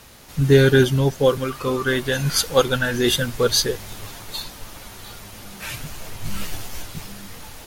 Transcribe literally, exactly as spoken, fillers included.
There is no formal convergence organization per se.